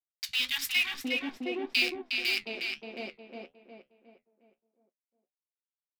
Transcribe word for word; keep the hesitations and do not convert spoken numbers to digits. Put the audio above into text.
Be adjusting.